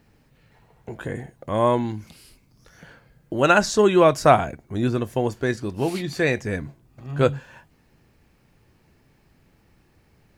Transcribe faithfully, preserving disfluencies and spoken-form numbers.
Okay. Um, when I saw you outside, when you was on the phone with Space Ghost, what were you saying to him? Mm-hmm.